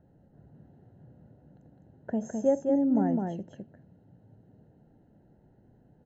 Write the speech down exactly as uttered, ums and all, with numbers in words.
кассетный мальчик.